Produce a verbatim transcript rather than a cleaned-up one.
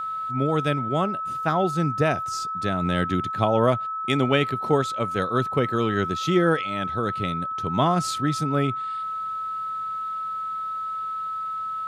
More than one thousand deaths down there due to cholera. In the wake, of course, of their earthquake earlier this year and Hurricane Tomas recently.